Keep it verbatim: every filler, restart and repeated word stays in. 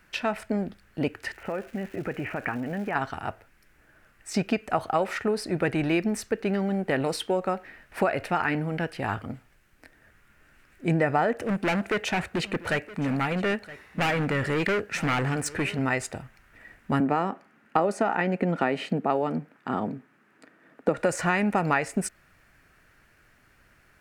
Wissenschaften legt Zeugnis über die vergangenen Jahre ab. Sie gibt auch Aufschluss über die Lebensbedingungen der Loßburger vor etwa hundert Jahren. In der wald- und landwirtschaftlich geprägten Gemeinde war in der Regel Schmalhans Küchenmeister. Man war, außer einigen reichen Bauern, arm. Doch das Heim war meistens